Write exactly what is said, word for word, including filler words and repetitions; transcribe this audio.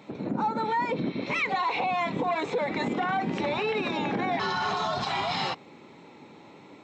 All the way, and a hand for circus dog J D.